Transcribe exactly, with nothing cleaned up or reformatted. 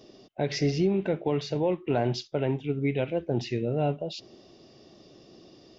Exigim que qualsevol plans per a introduir la retenció de dades